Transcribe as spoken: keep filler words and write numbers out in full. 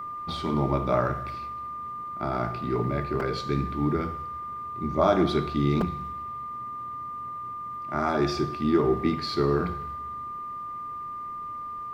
Sonoma Dark, aqui o macOS Ventura, tem vários aqui, hein? Ah, esse aqui, ó, o Big Sur.